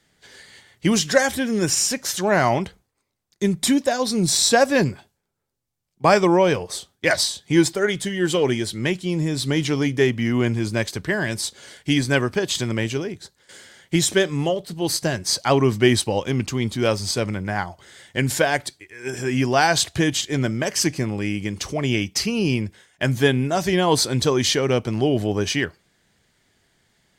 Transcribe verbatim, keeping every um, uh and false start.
He was drafted in the sixth round in two thousand seven by the Royals. Yes, he is thirty-two years old. He is making his major league debut in his next appearance. He's never pitched in the major leagues. He spent multiple stints out of baseball in between two thousand seven and now. In fact, he last pitched in the Mexican League in twenty eighteen, and then nothing else until he showed up in Louisville this year.